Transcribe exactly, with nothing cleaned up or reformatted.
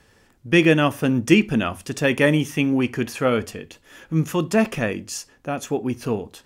big enough and deep enough to take anything we could throw at it. And for decades, that's what we thought.